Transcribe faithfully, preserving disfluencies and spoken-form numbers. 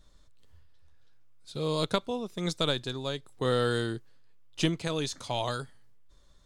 So a couple of the things that I did like were Jim Kelly's car.